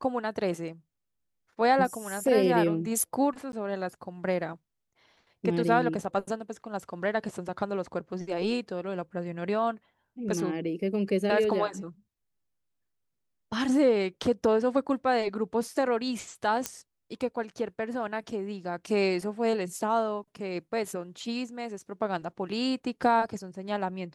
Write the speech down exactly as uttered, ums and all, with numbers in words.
Comuna trece. Fue a ¿En la Comuna trece a dar un serio? discurso sobre la escombrera. Que tú sabes lo que está Marica, pasando pues con la escombrera, que están sacando los cuerpos de ahí, todo lo de la Operación Orión. ay, Pues tú marica, ¿con qué sabes salió cómo ya? eso. Parce, que todo eso fue culpa de grupos terroristas y que cualquier persona que diga que eso fue del Estado, que pues son chismes, es propaganda política, que son señalamientos